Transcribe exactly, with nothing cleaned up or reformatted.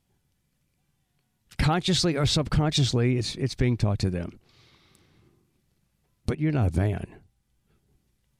Consciously or subconsciously, it's it's being taught to them. But you're not a van.